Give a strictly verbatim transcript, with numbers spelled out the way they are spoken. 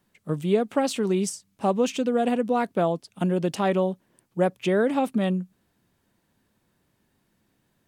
or via press release published to the Red-Headed Black Belt under the title Representative Jared Huffman